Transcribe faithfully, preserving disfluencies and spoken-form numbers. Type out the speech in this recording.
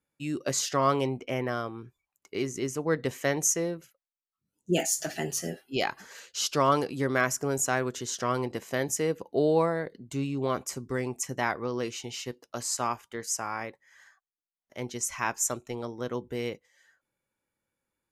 you a strong and and um is is the word defensive? Yes, defensive. Yeah. Strong your masculine side, which is strong and defensive, or do you want to bring to that relationship a softer side and just have something a little bit